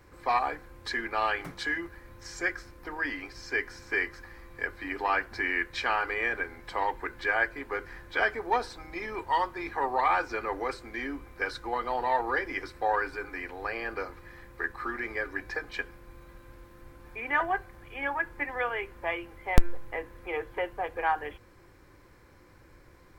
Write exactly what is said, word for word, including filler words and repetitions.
five two nine two, six three six six if you'd like to chime in and talk with Jackie. But Jackie, what's new on the horizon, or what's new that's going on already as far as in the land of recruiting and retention? You know what? You know what's been really exciting, Tim, as you know, since I've been on this